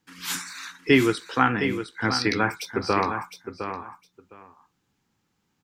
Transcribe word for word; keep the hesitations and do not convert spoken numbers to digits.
He was planning, he was planning as he left the bar. Left the bar.